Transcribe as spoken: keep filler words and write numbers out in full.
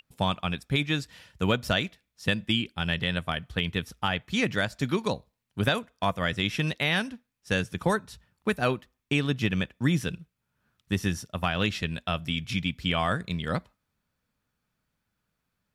font on its pages, the website sent the unidentified plaintiff's I P address to Google without authorization and, says the court, without a legitimate reason. This is a violation of the G D P R in Europe.